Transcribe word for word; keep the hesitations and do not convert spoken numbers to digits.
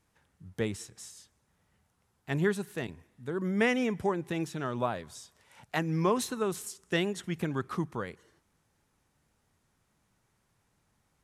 basis. And here's the thing. There are many important things in our lives, and most of those things we can recuperate.